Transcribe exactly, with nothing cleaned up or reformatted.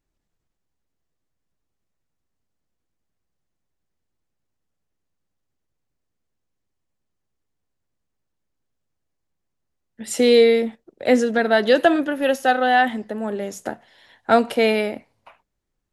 Sí, eso es verdad. Yo también prefiero estar rodeada de gente molesta, aunque